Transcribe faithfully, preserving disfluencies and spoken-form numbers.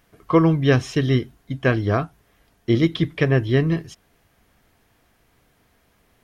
Columbia Selle Italia et l'équipe canadienne St.